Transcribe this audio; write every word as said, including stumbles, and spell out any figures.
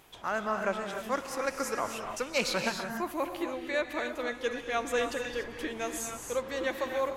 Ale mam wrażenie, że forki są lekko zdrowsze, co mniejsze. Faworki lubię. Pamiętam, jak kiedyś miałam zajęcia, gdzie uczyli nas robienia faworków.